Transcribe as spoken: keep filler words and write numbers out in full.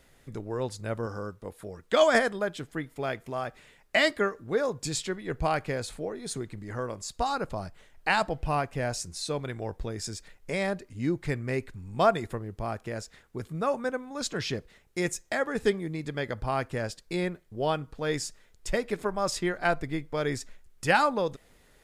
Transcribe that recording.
the world's never heard before. Go ahead and let your freak flag fly. Anchor will distribute your podcast for you so it can be heard on Spotify, Apple Podcasts, and so many more places. And you can make money from your podcast with no minimum listenership. It's everything you need to make a podcast in one place. Take it from us here at the Geek Buddies. Download the